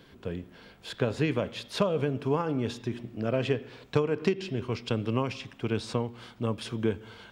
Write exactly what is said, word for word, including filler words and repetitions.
tutaj wskazywać, co ewentualnie z tych na razie teoretycznych oszczędności, które są na obsługę